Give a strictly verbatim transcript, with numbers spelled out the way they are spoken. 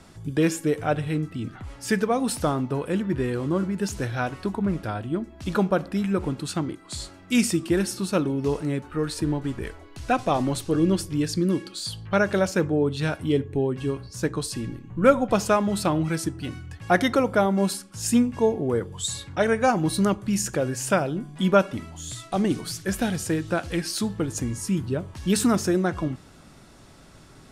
desde Argentina. Si te va gustando el video, no olvides dejar tu comentario y compartirlo con tus amigos. Y si quieres tu saludo en el próximo video. Tapamos por unos diez minutos para que la cebolla y el pollo se cocinen. Luego pasamos a un recipiente. Aquí colocamos cinco huevos. Agregamos una pizca de sal y batimos. Amigos, esta receta es súper sencilla y es una cena con